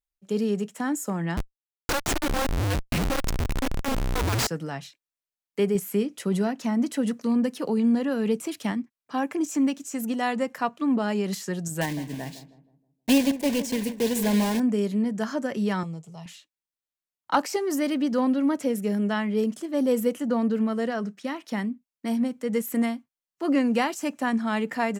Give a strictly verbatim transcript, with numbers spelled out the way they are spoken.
Yemekleri yedikten sonra başladılar. Dedesi çocuğa kendi çocukluğundaki oyunları öğretirken parkın içindeki çizgilerde kaplumbağa yarışları düzenlediler. Birlikte geçirdikleri zamanın değerini daha da iyi anladılar. Akşam üzeri bir dondurma tezgahından renkli ve lezzetli dondurmaları alıp yerken Mehmet dedesine "Bugün gerçekten harikaydı"